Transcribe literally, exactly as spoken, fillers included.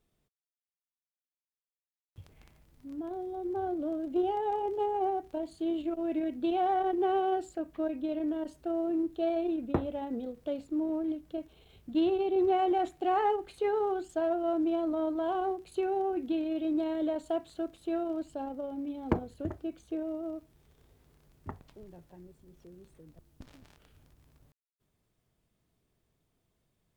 Malu, malu viena, pasižiūriu dieną, suko girnas tunkiai, vyra miltai smulkiai. Girnelės trauksiu, savo mielo lauksiu, girnelės apsuksiu, savo mielo sutiksiu.